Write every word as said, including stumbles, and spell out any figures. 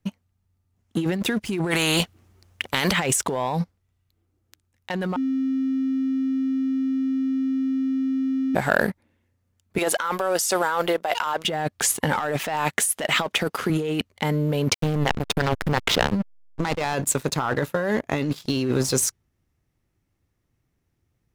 even through puberty and high school. And the to her, because Ambra was surrounded by objects and artifacts that helped her create and maintain that maternal connection. My dad's a photographer, and he was just